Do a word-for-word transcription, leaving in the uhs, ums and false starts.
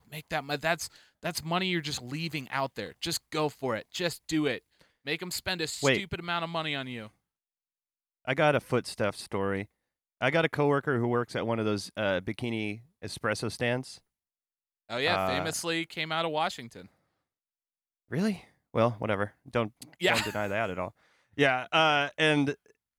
Make that money. That's that's money you're just leaving out there. Just go for it. Just do it. Make them spend a Wait. stupid amount of money on you. I got a footstuff story. I got a coworker who works at one of those uh, bikini espresso stands. Oh yeah, uh, famously came out of Washington. Really? Well, whatever. Don't yeah. don't deny that at all. Yeah, uh, and